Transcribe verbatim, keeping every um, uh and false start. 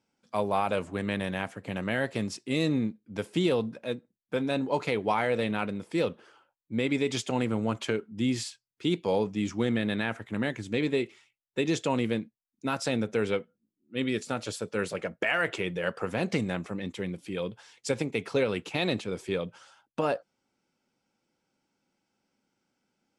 a lot of women and African Americans in the field, and then, okay, why are they not in the field? Maybe they just don't even want to, these people, these women and African Americans, maybe they, they just don't even, not saying that there's a, maybe it's not just that there's like a barricade there preventing them from entering the field, because I think they clearly can enter the field, but